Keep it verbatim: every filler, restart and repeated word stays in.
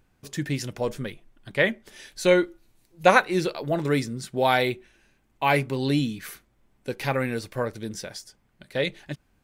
two peas in a pod for me. Okay, so that is one of the reasons why I believe that Katarina is a product of incest. Okay, and